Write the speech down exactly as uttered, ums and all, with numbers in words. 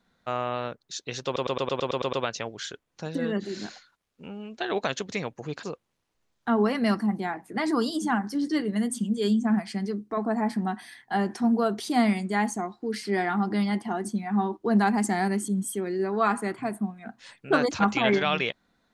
呃，是也是豆瓣豆瓣豆瓣豆瓣豆瓣前五十，但是对的对的。嗯，但是我感觉这部电影我不会看字。啊，我也没有看第二次，但是我印象就是对里面的情节印象很深，就包括他什么呃，通过骗人家小护士，然后跟人家调情，然后问到他想要的信息，我觉得哇塞，太聪明了，特那他顶别想坏人。着这张脸。